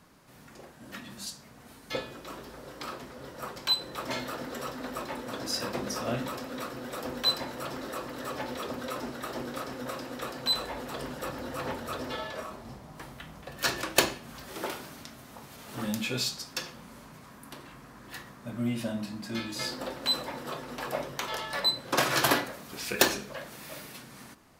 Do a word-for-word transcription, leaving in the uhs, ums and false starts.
Just the second side. And just a grease vent into this to fix it.